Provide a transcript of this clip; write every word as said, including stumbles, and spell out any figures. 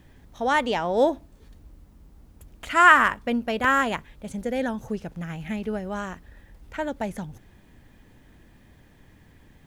เพราะว่าเดี๋ยวถ้าเป็นไปได้อะเดี๋ยวฉันจะได้ลองคุยกับนายให้ด้วยว่าถ้าเราไปสอง